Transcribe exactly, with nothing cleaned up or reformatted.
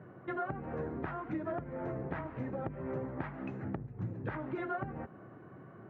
give up, don't give up, don't give up, don't give up.